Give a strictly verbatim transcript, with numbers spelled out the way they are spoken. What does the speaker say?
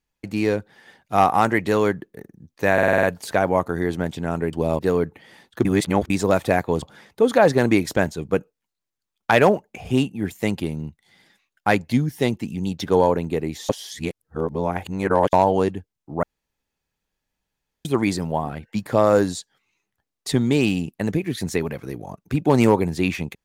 idea. Uh, Andre Dillard, that Skywalker here has mentioned Andre as well. Dillard, you know, he's a left tackle. Those guys are going to be expensive, but I don't hate your thinking. I do think that you need to go out and get a lacking it solid right. Here's the reason why. Because to me, and the Patriots can say whatever they want. People in the organization